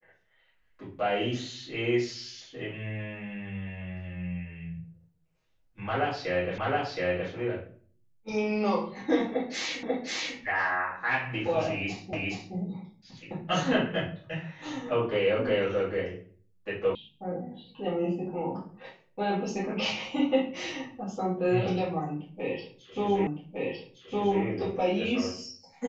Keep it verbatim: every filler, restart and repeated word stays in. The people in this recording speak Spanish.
¿Tu país es en Malasia, de Malasia, de casualidad? No. Ah, Bueno, difícil. Ok, ok, ok, ok. Te toca. a ver, ya me dice como, bueno, pues yo creo que bastante Mm, relevante. A ver, sí, sí, sí. tú, a ver, Sí, sí, tú, sí, tu de, de sobra. país.